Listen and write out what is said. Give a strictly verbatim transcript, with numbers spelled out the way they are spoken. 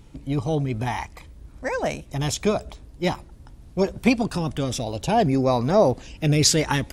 You hold me back. Really? And that's good. Yeah. Well, people come up to us all the time, you well know, and they say, I